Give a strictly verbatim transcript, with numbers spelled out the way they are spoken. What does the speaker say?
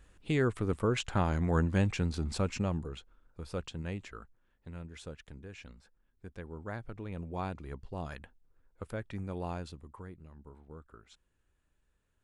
Here, for the first time, were inventions in such numbers, of such a nature, and under such conditions, that they were rapidly and widely applied, affecting the lives of a great number of workers.